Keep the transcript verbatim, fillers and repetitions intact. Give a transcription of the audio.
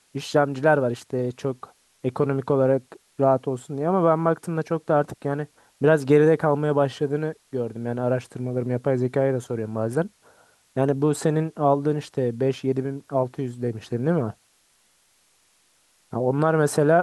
işlemciler var işte çok ekonomik olarak rahat olsun diye ama ben baktığımda çok da artık yani biraz geride kalmaya başladığını gördüm. Yani araştırmalarımı yapay zekaya da soruyorum bazen. Yani bu senin aldığın işte beş yedi bin altı yüz demiştin değil mi? Ha, onlar mesela